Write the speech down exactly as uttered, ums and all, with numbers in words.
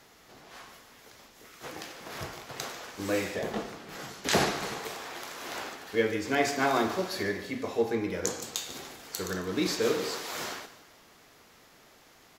and lay it down. We have these nice nylon clips here to keep the whole thing together. So we're going to release those.